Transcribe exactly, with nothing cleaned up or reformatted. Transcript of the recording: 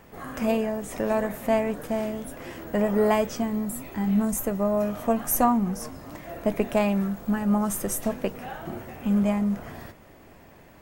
Tales, a lot of fairy tales, a lot of legends, and most of all, folk songs that became my master's topic in the end.